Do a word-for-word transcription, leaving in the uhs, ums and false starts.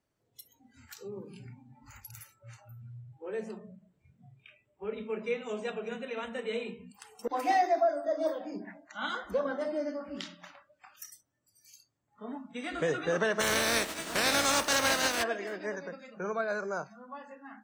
Uh, por eso. Por, ¿Y por qué, o sea, por qué no te levantas de ahí? ¿Por qué dejo el dinero aquí? ¿Ah? ¿De por qué el dinero aquí? ¿Cómo? ¿Qué? Espera, espera, espera, espera. No, no, no, espera, espera, espera. No va a hacer nada. No va a hacer nada.